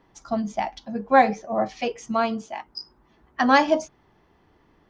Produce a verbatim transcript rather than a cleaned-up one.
concept of a growth or a fixed mindset. And I have